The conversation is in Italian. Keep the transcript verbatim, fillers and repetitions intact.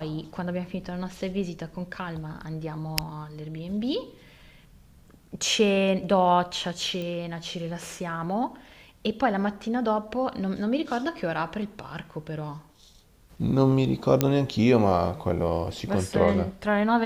Poi, quando abbiamo finito la nostra visita, con calma andiamo all'Airbnb, ce- doccia, cena, ci rilassiamo e poi la mattina dopo, non, non mi ricordo a che ora apre il parco però, Non mi ricordo neanche io, ma quello si verso controlla. le- tra le nove